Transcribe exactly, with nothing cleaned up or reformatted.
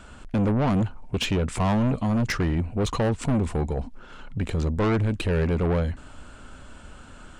and the one which he had found on a tree was called Fundevogel, because a bird had carried it away.